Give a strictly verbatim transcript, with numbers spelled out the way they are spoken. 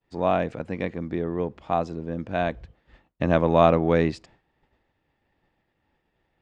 life, I think I can be a real positive impact and have a lot of ways